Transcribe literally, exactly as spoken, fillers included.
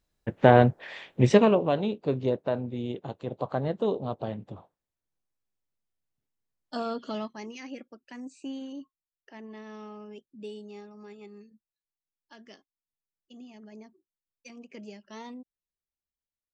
Ketan. Bisa kalau Fani kegiatan di akhir pekannya tuh ngapain tuh? Eee, kalau Fani akhir pekan sih, karena weekday-nya lumayan agak ini ya, banyak yang dikerjakan.